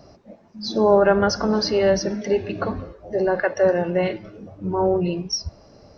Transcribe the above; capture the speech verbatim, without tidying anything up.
Su obra más conocida es el tríptico de la catedral de Moulins.